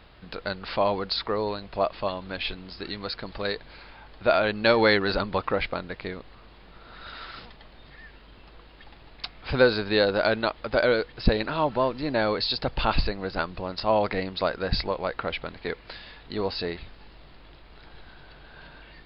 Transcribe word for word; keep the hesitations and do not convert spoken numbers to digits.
and forward-scrolling platform missions that you must complete that in no way resemble Crash Bandicoot. For those of you that are not that are saying, "Oh, well, you know, it's just a passing resemblance. All games like this look like Crash Bandicoot," you will see.